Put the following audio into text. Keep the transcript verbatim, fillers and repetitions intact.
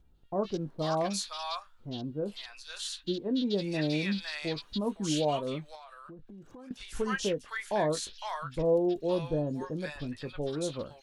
Arkansas, Arkansas Kansas, Kansas, the Indian, the Indian name, name for smoky, for smoky water, water, with the French, French prefix, prefix arc, arc, bow, or bend or in the principal river. river.